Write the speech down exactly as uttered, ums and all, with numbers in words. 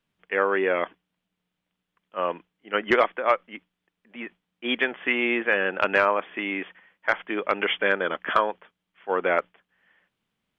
area, um, you know, you have to uh, you, these agencies and analyses have to understand and account for that